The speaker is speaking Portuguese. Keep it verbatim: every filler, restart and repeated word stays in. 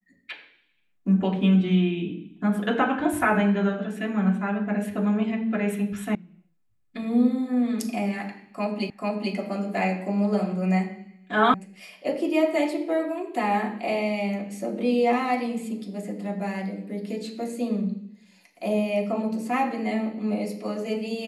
Um pouquinho de. cansa- Eu tava cansada ainda da outra semana, sabe? Parece que eu não me recuperei cem por cento. Hum, é, complica, complica quando vai acumulando, né? Ah, Eu queria até te perguntar, é, sobre a área em si que você trabalha, porque, tipo assim, é, como tu sabe, né, o meu esposo, ele